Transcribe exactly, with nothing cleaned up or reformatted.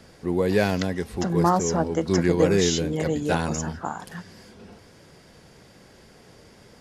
uruguayana, che fu Tommaso questo Giulio Varela, il capitano. Cosa fare.